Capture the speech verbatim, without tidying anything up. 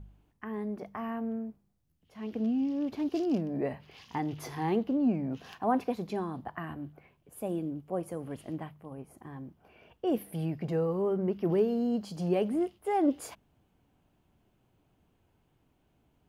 and um, Tankanoo, Tankanoo, and Tankanoo. I want to get a job um, saying voiceovers in that voice. Um, if you could all make your way to the exit and